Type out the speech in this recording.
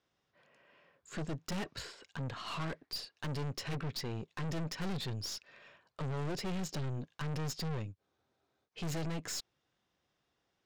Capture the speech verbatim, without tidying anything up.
For the depth and heart and integrity and intelligence of all that he has done and is doing, he's an ex-